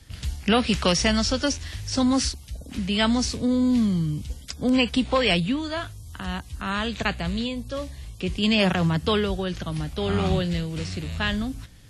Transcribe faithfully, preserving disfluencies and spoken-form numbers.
Lógico, o sea, nosotros somos, digamos, un, un equipo de ayuda a, a, al tratamiento que tiene el reumatólogo, el traumatólogo, ah. el neurocirujano.